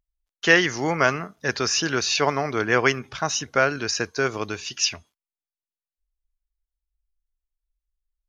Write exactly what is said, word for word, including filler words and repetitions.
Cave Woman est aussi le surnom de l'héroïne principale de cette œuvre de fiction.